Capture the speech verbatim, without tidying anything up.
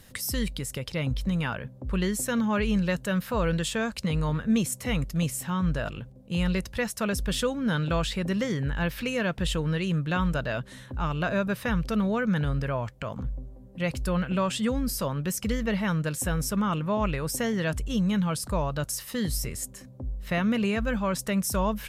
Psykiska kränkningar. Polisen har inlett en förundersökning om misstänkt misshandel. Enligt presstalespersonen Lars Hedelin är flera personer inblandade, alla över femton år men under arton. Rektorn Lars Jonsson beskriver händelsen som allvarlig och säger att ingen har skadats fysiskt. Fem elever har stängts av